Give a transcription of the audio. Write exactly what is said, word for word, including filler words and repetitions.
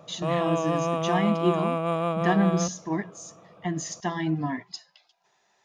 houses the Giant Eagle, Dunham's Sports and Stein Mart.